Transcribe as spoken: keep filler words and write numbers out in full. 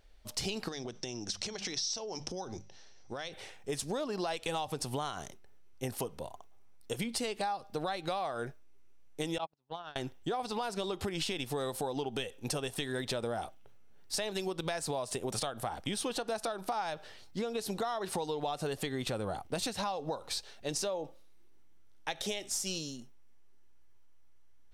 tinkering with things. Chemistry is so important, right? It's really like an offensive line in football. If you take out the right guard in the offensive line, your offensive line is going to look pretty shitty for, for a little bit until they figure each other out. Same thing with the basketball team, with the starting five. You switch up that starting five, you're going to get some garbage for a little while until they figure each other out. That's just how it works. And so I can't see